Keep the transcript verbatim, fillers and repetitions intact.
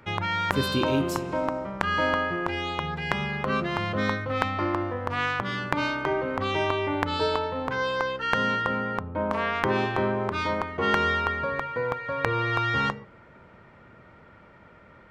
fifty-eight,